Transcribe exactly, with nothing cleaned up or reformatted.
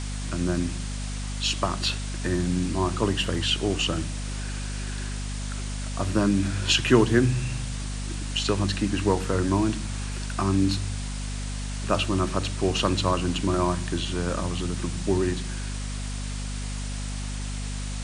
and then spat in my colleague's face also. I've then secured him, still had to keep his welfare in mind, and that's when I've had to pour sanitizer into my eye because uh, I was a little worried